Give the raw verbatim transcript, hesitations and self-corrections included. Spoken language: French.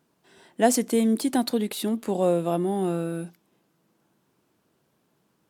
Là, c'était une petite introduction pour, heu, vraiment, heu